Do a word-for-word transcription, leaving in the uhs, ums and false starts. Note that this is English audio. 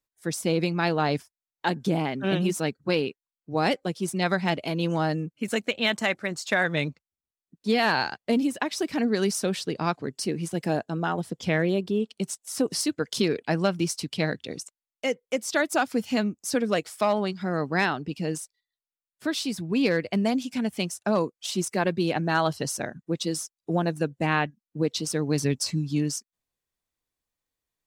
for saving my life again. Mm. And he's like, wait, what? Like he's never had anyone. He's like the anti-Prince Charming. Yeah. And he's actually kind of really socially awkward too. He's like a, a Maleficaria geek. It's so super cute. I love these two characters. It it starts off with him sort of like following her around because first she's weird. And then he kind of thinks, oh, she's got to be a Maleficer, which is one of the bad witches or wizards who use